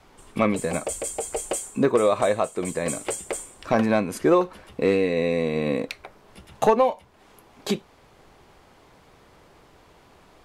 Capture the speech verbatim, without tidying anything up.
まあみたいな。で、これはハイハットみたいな感じなんですけど、えー、このキッ